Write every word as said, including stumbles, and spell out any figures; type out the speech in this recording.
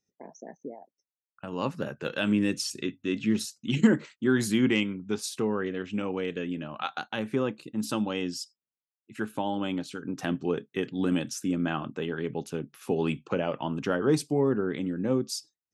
process yet. I love that, though. I mean, it's it, it you're s- you're you're exuding the story. There's no way to, you know, I, I I feel like in some ways, if you're following a certain template, it limits the amount that you're able to fully put out on the dry erase board or in your notes.